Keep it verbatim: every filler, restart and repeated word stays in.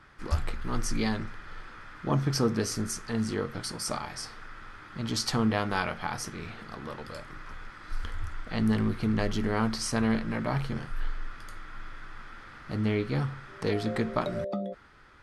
look. Once again, one pixel distance and zero pixel size. And just tone down that opacity a little bit. And then we can nudge it around to center it in our document. And there you go. There's a good button.